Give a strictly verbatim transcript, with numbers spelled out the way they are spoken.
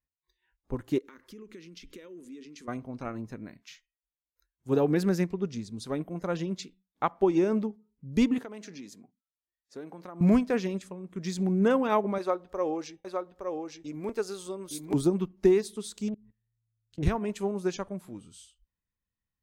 Porque aquilo que a gente quer ouvir, a gente vai encontrar na internet. Vou dar o mesmo exemplo do dízimo. Você vai encontrar gente apoiando biblicamente o dízimo. Você vai encontrar muita gente falando que o dízimo não é algo mais válido para hoje, mais válido para hoje, e muitas vezes usando, usando textos que, que realmente vão nos deixar confusos.